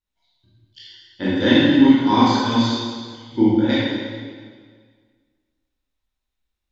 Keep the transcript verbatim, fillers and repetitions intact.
And then he would ask us to go back.